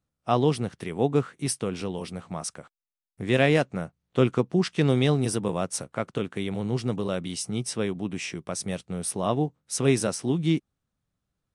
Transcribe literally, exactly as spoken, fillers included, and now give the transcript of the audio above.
о ложных тревогах и столь же ложных масках. Вероятно, только Пушкин умел не забываться, как только ему нужно было объяснить свою будущую посмертную славу, свои заслуги